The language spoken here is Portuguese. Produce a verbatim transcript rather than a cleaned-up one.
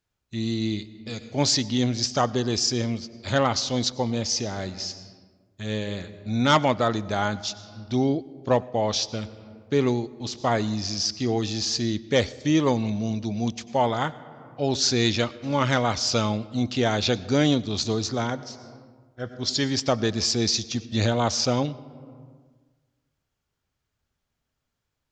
e é, conseguirmos estabelecermos relações comerciais é, na modalidade do proposta pelos países que hoje se perfilam no mundo multipolar, ou seja, uma relação em que haja ganho dos dois lados. É possível estabelecer esse tipo de relação